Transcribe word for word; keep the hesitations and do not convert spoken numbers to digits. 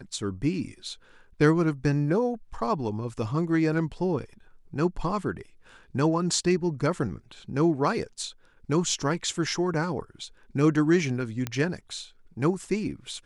ants or bees, there would have been no problem of the hungry and unemployed, no poverty, no unstable government, no riots, no strikes for short hours, no derision of eugenics, no thieves,